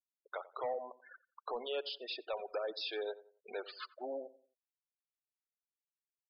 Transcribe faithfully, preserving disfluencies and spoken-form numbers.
.com. Koniecznie się tam udajcie w Google.